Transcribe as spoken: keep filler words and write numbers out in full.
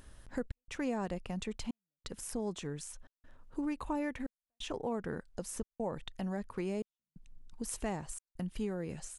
her patriotic entertainment of soldiers who required her special order of support and recreation was fast and furious.